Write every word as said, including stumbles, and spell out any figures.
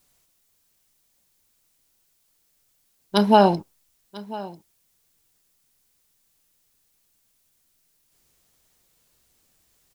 Aham, aham.